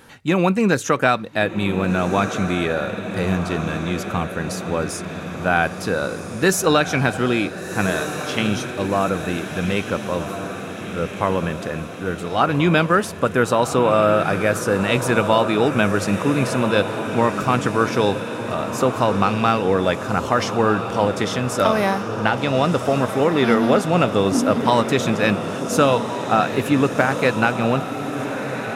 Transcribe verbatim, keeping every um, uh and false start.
You know, one thing that struck out at me when uh, watching the uh, Bae Hyun-jin uh, news conference was that uh, this election has really kind of changed a lot of the, the makeup of the parliament. And there's a lot of new members, but there's also, uh, I guess, an exit of all the old members, including some of the more controversial uh, so-called 막말 or like kind of harsh word politicians. Uh, oh, yeah. Na Kyung-won, the former floor leader, mm-hmm. was one of those uh, politicians. And so uh, if you look back at Na Kyung-won,